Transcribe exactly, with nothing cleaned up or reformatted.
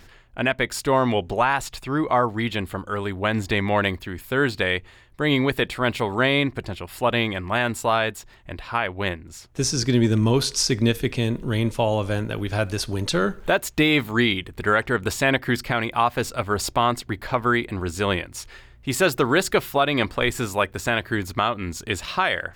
An epic storm will blast through our region from early Wednesday morning through Thursday, bringing with it torrential rain, potential flooding and landslides, and high winds. This is going to be the most significant rainfall event that we've had this winter. That's Dave Reed, the director of the Santa Cruz County Office of Response, Recovery, and Resilience. He says the risk of flooding in places like the Santa Cruz Mountains is higher